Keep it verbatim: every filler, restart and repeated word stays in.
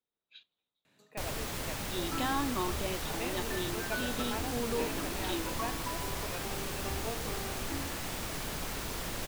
而家我嘅肚入面嘰哩咕嚕唔叫